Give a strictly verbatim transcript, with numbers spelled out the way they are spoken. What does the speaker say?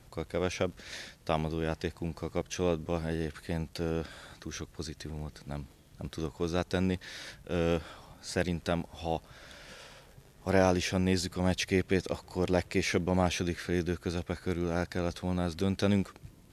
kevesebb. Támadójátékunkkal kapcsolatban egyébként túl sok pozitívumot nem, nem tudok hozzátenni. Szerintem, ha, ha reálisan nézzük a meccsképét, akkor legkésőbb a második félidő közepe körül el kellett volna ezt döntenünk.